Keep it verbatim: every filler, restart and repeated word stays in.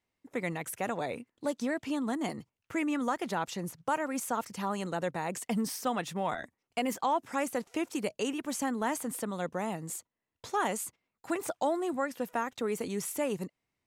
for your next getaway, like European linen, premium luggage options, buttery soft Italian leather bags, and so much more. And is all priced at fifty to eighty percent less than similar brands. Plus, Quince only works with factories that use safe and